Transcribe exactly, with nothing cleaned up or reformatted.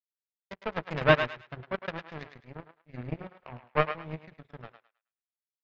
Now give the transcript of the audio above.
Estos itinerarios están fuertemente definidos y unidos a un cuadro institucional.